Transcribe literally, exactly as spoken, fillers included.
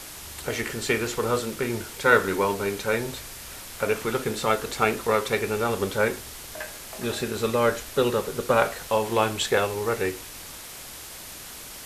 As you can see, this one hasn't been terribly well maintained, and if we look inside the tank where I've taken an element out, you'll see there's a large build-up at the back of limescale already.